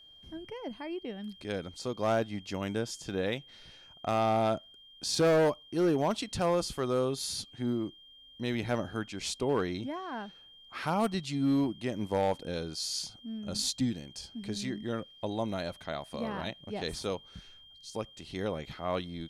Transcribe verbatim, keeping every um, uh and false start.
I'm good. How are you doing? Good. I'm so glad you joined us today. Uh, so, Ilya, why don't you tell us, for those who maybe haven't heard your story, yeah, how did you get involved as mm. a student? Because mm-hmm. you're, you're an alumni of Chi Alpha, yeah. right? Okay, yes. So I'd just like to hear like how you